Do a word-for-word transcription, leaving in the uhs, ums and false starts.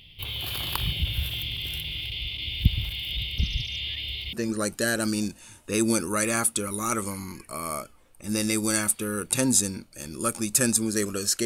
Things like that. I mean, they went right after a lot of them, uh, and then they went after Tenzin, and luckily Tenzin was able to escape.